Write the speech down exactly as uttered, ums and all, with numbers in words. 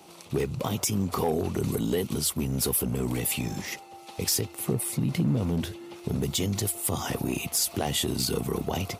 where biting cold and relentless winds offer no refuge, except for a fleeting moment when magenta fireweed splashes over a white